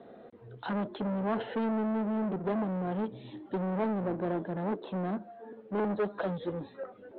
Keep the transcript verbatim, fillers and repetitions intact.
abakinnyi ba filime n'ibindi byamamare binyuranye bagaragara bakina n'inzoka nzima